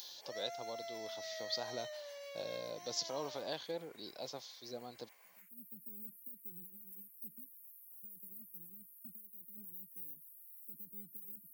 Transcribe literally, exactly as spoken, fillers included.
طبيعتها برضه خفيفة وسهلة، آآ بس في الأول وفي الآخر للأسف زي ما أنت